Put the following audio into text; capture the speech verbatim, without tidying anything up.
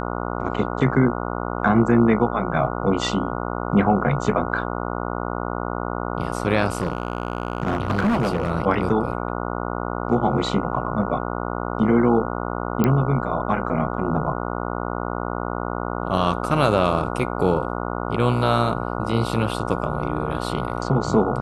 結局、安全でご飯が美味しい日本が一番か。いや、そりゃそう。まあ、カナダも割とご飯美味しいのかな。なんか、いろいろ、いろんな文化あるから、カナダは。ああ、カナダは結構、いろんな人種の人とかもいるらしいね。そうそう。